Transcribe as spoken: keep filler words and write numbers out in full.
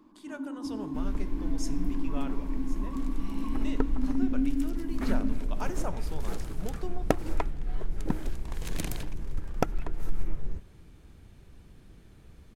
明らかなそのマーケットの線引きがあるわけですね。で、例えばリトルリチャードとかアレサもそうなんですけど、もともと